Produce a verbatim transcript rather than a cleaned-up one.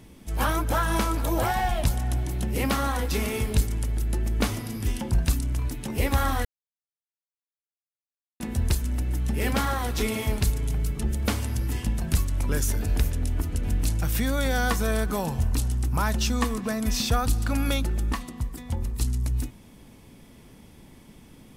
Pam pam away. Imagine. Imagine. Imagine. Listen. A few years ago, my children shocked me.